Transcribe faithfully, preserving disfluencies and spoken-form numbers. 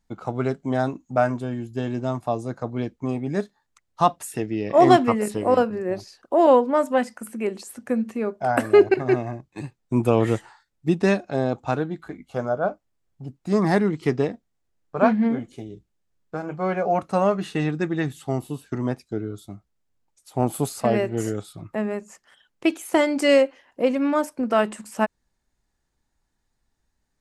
Kabul etmeyen bence yüzde elliden fazla kabul etmeyebilir. Top seviye, en top Olabilir, seviyede. olabilir. O olmaz başkası gelir. Sıkıntı yok. Aynen. Doğru. Bir de e, para bir k- kenara, gittiğin her ülkede, Hı bırak hı. ülkeyi. Yani böyle ortalama bir şehirde bile sonsuz hürmet görüyorsun. Sonsuz saygı Evet. görüyorsun. Evet. Peki sence Elon Musk mı daha çok